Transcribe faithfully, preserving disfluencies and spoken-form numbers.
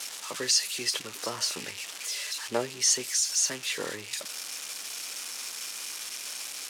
Robbers accused him of blasphemy, and now he seeks sanctuary